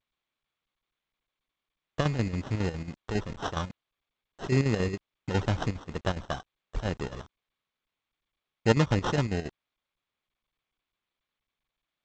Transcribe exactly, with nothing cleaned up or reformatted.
当代年轻人都很香，是因为谋杀幸福的办法太多了。人们很羡慕